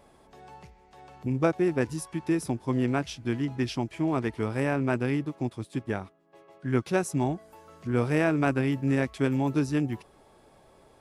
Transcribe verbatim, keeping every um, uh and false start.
Mbappé va disputer son premier match de Ligue des Champions avec le Real Madrid contre Stuttgart. Le classement, le Real Madrid n'est actuellement deuxième du